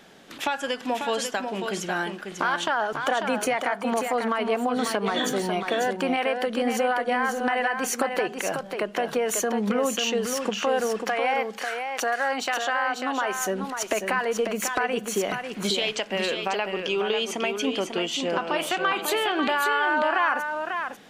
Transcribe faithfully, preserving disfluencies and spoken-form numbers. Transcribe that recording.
Față de cum a fost acum câțiva ani. Așa, tradiția ca cum a fost mai de mult nu se mai ține, că tineretul din ziua de azi merge la discotecă, că toate sunt blugi, cu părul tăiat, țărâni și așa nu mai sunt, pe cale de dispariție. Deci aici pe Valea Gurghiului se mai țin totuși. Apoi se mai țin, dar rar.